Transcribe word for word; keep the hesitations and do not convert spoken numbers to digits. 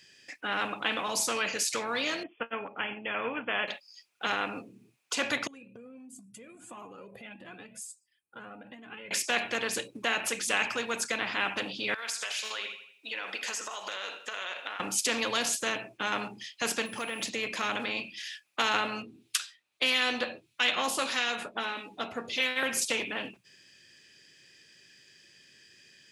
Um, I'm also a historian, so I know that um, typically booms do follow pandemics. Um, and I expect that is that's exactly what's going to happen here, especially, you know, because of all the, the um, stimulus that um, has been put into the economy. Um, and I also have um, a prepared statement